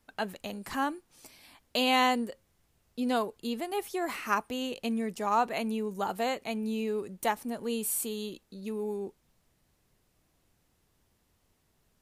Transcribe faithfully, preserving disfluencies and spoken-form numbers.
of income. And, you know, even if you're happy in your job and you love it and you definitely see you